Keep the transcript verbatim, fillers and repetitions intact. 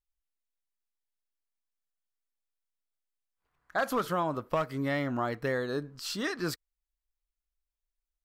That's what's wrong with the fucking game right there. It, shit just